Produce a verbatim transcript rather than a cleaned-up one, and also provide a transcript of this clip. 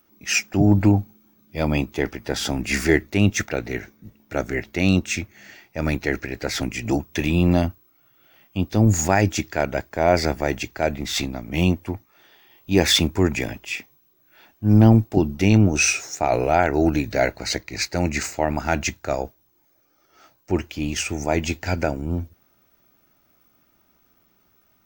estudo, é uma interpretação de vertente para vertente, é uma interpretação de doutrina. Então vai de cada casa, vai de cada ensinamento e assim por diante. Não podemos falar ou lidar com essa questão de forma radical, porque isso vai de cada um.